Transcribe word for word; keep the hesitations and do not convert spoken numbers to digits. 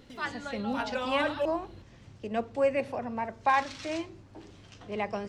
Hace mucho tiempo que no puede formar parte de la conciencia.